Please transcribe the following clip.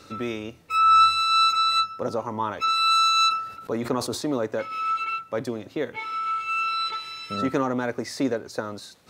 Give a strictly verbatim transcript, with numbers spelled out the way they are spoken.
B, but as a harmonic. But you can also simulate that by doing it here. Mm. So you can automatically see that it sounds